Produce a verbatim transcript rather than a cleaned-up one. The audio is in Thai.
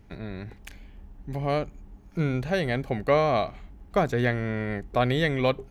อืมเพราะอืมถ้าอย่างนั้นผมก็ก็อาจจะยังตอนนี้ยังลด